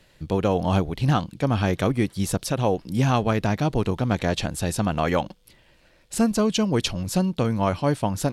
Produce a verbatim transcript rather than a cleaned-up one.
報道，我係胡天行，今日係九月二十七號，以下為大家報道今日嘅詳細新聞內容。新州將會重新對外開放失